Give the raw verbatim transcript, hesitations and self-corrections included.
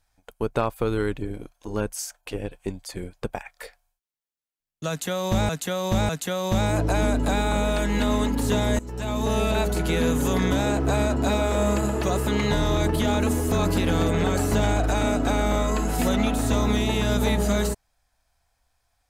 without further ado, let's get into the back. Locked your out, your out, your out, out, out. No inside, I will have to give them out, out, out. But for now, I gotta fuck it up myself. When you told me every person.